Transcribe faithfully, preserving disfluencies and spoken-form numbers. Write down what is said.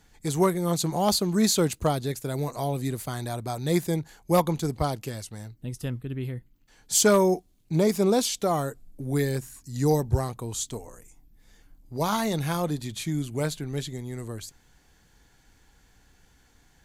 is working on some awesome research projects that I want all of you to find out about. Nathan, welcome to the podcast, man. Thanks, Tim. Good to be here. So, Nathan, let's start with your Bronco story. Why and how did you choose Western Michigan University?